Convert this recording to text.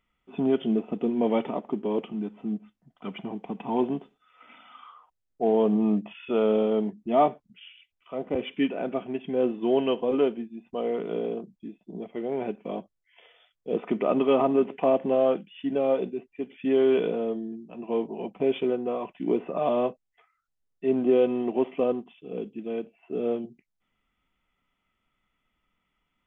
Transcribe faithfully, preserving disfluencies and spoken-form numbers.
funktioniert und das hat dann immer weiter abgebaut und jetzt sind es, glaube ich, noch ein paar tausend. Und äh, ja, Frankreich spielt einfach nicht mehr so eine Rolle, wie sie es mal, äh, wie es in der Vergangenheit war. Es gibt andere Handelspartner, China investiert viel, ähm, andere europäische Länder, auch die U S A, Indien, Russland, äh, die da jetzt äh,